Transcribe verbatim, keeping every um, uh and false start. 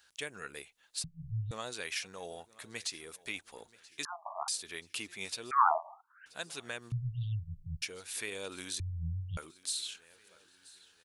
Generally, some organization or committee of people is interested in keeping it alive, and the members feel fear losing votes.